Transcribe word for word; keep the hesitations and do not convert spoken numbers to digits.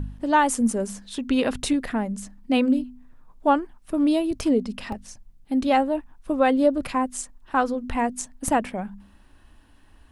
The licenses should be of two kinds, namely, one for mere utility cats, and the other for valuable cats, household pets, et cetera.